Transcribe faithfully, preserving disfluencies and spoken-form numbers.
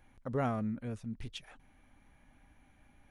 a brown earthen pitcher.